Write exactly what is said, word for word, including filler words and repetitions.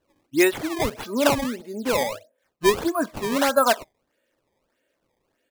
예수님을 증언하는 일인데 예수님을 증언하다가